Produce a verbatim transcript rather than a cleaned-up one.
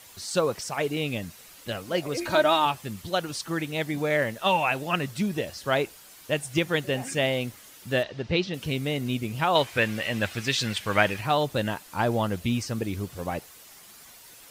was so exciting, and the leg was cut off and blood was squirting everywhere, and oh, I want to do this, right? That's different than saying the the patient came in needing help, and, and the physicians provided help, and I, I want to be somebody who provides.